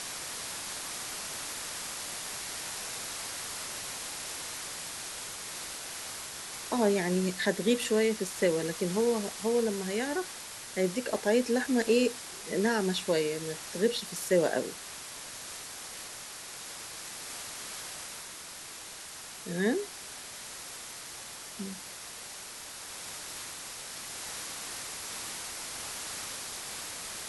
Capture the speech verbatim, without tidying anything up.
آه، يعني هتغيب شوية في السِوَى، لكن هو هو لمّا هيعرف هيدّيك قطعية لحمة إيه، ناعمة شوية ما تغيبش في السِوَى أوي. تمام؟ إمم.